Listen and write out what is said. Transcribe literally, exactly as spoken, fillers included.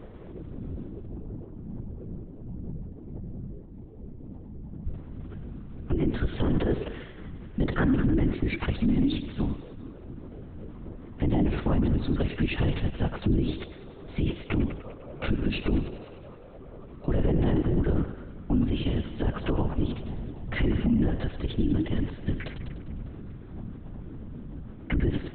Und interessant ist, mit anderen Menschen sprechen wir nicht so. Wenn deine Freundin zum Beispiel scheitert, sagst du nicht, siehst du, spürst du. Oder wenn dein Bruder unsicher ist, sagst du auch nicht, kein Wunder, dass dich niemand ernst nimmt. Du bist